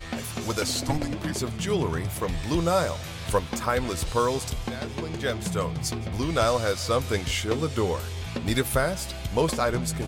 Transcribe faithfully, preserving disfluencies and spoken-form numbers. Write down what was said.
with a stunning piece of jewelry from Blue Nile. From timeless pearls to dazzling gemstones, Blue Nile has something she'll adore. Need it fast? Most items can